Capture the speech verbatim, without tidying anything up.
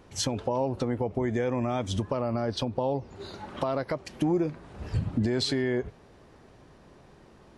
de São Paulo, também com apoio de aeronaves do Paraná e de São Paulo, para a captura desse